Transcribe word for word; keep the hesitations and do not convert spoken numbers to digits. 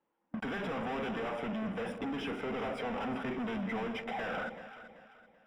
Dritter wurde der für die Westindische Föderation antretende George Kerr.